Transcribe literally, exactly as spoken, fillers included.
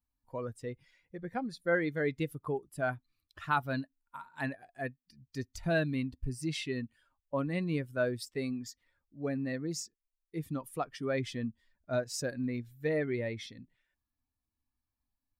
quality, it becomes very, very difficult to have an, an a determined position on any of those things when there is, if not fluctuation, uh, certainly variation.